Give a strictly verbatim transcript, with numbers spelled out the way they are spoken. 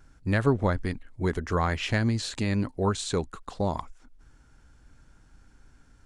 Never wipe it with a dry chamois skin or silk cloth.